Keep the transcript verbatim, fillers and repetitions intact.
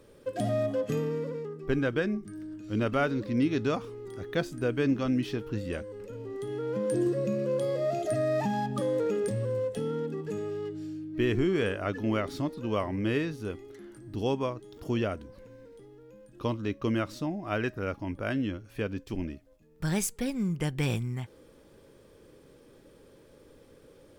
Ben da ben, un abadenn kinniget d'or, a kaset da ben gant Michel Priziac. Pe heu a gommersant war mez droba troiadou. Quand les commerçants allaient à la campagne faire des tournées. Brespen da ben.